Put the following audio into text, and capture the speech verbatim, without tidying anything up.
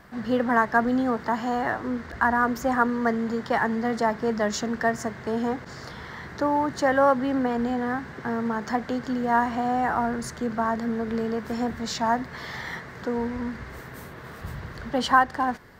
भीड़ भड़ाका भी नहीं होता है, आराम से हम मंदिर के अंदर जाके दर्शन कर सकते हैं। तो चलो अभी मैंने ना माथा टेक लिया है और उसके बाद हम लोग ले लेते हैं प्रसाद। तो प्रसाद का